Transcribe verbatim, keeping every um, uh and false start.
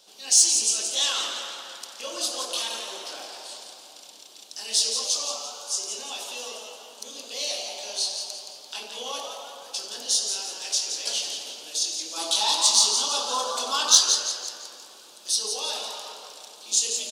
And I see he's like down. He always wore caterpillar trousers. And I said, what's wrong? I said, you know, I feel really bad because I bought a tremendous amount of excavation. And I said, you buy cats? He said, no, I bought Comanches. I said, why? He said,